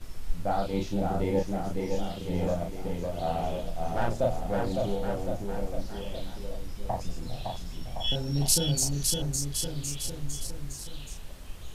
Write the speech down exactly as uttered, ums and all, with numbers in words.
validation of the data, data, data, data, data, uh, uh, stuff going into processing, processing, processing. Makes sense, makes sense, makes sense, makes sense.